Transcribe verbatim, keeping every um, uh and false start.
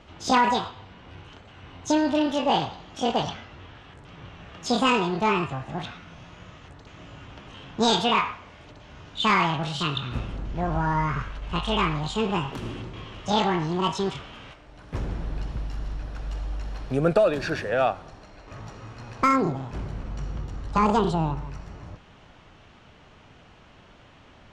萧剑，京军支队支队长，七三零专案组组长。你也知道，少爷不是擅长的。如果他知道你的身份，结果你应该清楚。你们到底是谁啊？帮你的人，条件是。